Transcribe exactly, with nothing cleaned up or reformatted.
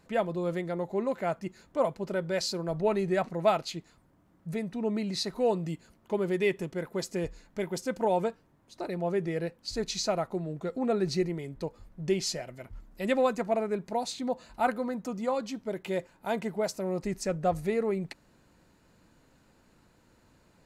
sappiamo dove vengano collocati, però potrebbe essere una buona idea provarci. ventuno millisecondi, come vedete, per queste, per queste prove. Staremo a vedere se ci sarà comunque un alleggerimento dei server. E andiamo avanti a parlare del prossimo argomento di oggi, perché anche questa è una notizia davvero incredibile.